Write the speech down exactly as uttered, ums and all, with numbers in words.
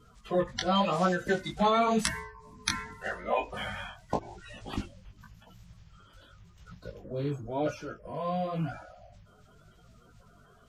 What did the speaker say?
Torque it down to one hundred fifty pounds. There we go. Put that wave washer on.